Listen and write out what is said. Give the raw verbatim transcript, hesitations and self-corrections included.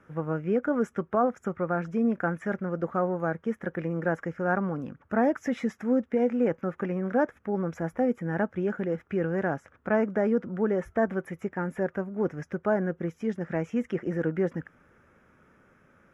Века выступал в сопровождении концертного духового оркестра Калининградской филармонии. Проект существует пять лет, но в Калининград в полном составе тенора приехали в первый раз. Проект дает более ста двадцати концертов в год, выступая на престижных российских и зарубежных